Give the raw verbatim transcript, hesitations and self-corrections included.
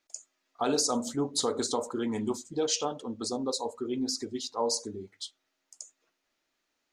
Alles am Flugzeug ist auf geringen Luftwiderstand und besonders auf geringes Gewicht ausgelegt.